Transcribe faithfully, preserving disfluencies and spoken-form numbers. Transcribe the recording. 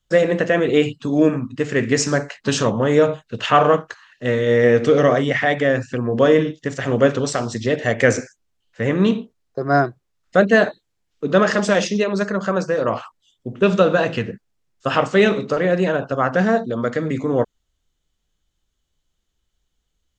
زي ان انت تعمل ايه، تقوم تفرد جسمك، تشرب ميه، تتحرك، اه، تقرا اي حاجه في الموبايل، تفتح الموبايل تبص على المسجات، هكذا. فاهمني؟ تمام. فانت قدامك خمسة وعشرين دقيقه مذاكره وخمس دقائق راحه، وبتفضل بقى كده. فحرفيا الطريقه دي انا اتبعتها لما كان بيكون